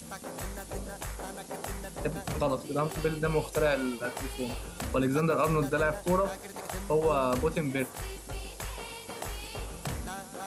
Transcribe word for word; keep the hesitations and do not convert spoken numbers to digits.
غلط كده، بيل ده مخترع التليفون، والكسندر ارنولد ده لاعب كوره، هو بوتنبرج.